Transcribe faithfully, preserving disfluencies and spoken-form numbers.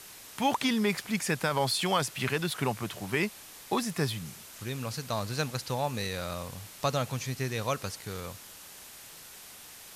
pour qu'il m'explique cette invention inspirée de ce que l'on peut trouver aux États-Unis. Je voulais me lancer dans un deuxième restaurant, mais euh, pas dans la continuité des rôles parce que